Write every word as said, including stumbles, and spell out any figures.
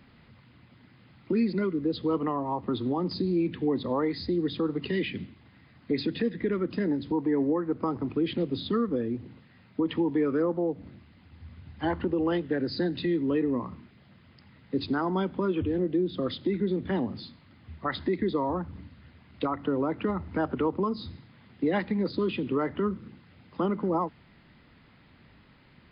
Please note that this webinar offers one C E towards R A C recertification. A certificate of attendance will be awarded upon completion of the survey, which will be available after the link that is sent to you later on. It's now my pleasure to introduce our speakers and panelists. Our speakers are Doctor Electra Papadopoulos, the Acting Associate Director, Clinical Out.